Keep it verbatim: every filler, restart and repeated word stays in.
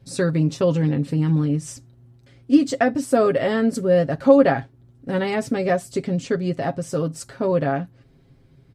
serving children and families. Each episode ends with a coda, and I ask my guests to contribute the episode's coda.